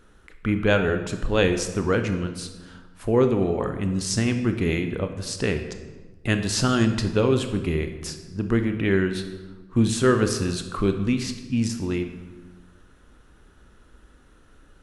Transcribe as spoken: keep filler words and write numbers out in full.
be better to place the regiments for the war in the same brigade of the state, and assign to those brigades the brigadiers whose services could least easily